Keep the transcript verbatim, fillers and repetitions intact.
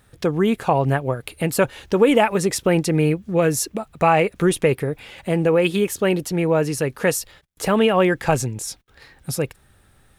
the recall network. And so the way that was explained to me was b- by Bruce Baker. And the way he explained it to me was, he's like, Chris, tell me all your cousins. I was like,